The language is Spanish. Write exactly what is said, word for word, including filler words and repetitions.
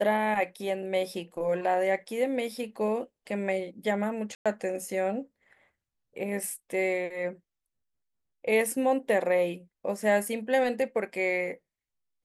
otra aquí en México. La de aquí de México que me llama mucho la atención, este, es Monterrey. O sea, simplemente porque